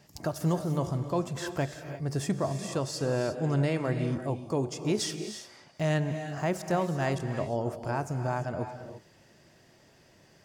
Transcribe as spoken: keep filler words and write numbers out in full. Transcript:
Ik had vanochtend nog een coachingsgesprek met een super enthousiaste ondernemer die ook coach is. En hij vertelde mij, toen we er al over praten waren, ook